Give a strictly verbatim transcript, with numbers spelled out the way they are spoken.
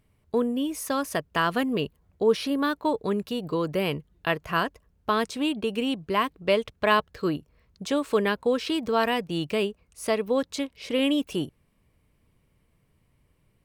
उन्नीस सौ सत्तावन में ओशीमा को उनकी गोदैन अर्थात पाँचवीं डिग्री ब्लैक बेल्ट प्राप्त हुई, जो फुनाकोशी द्वारा दी गई सर्वोच्च श्रेणी थी।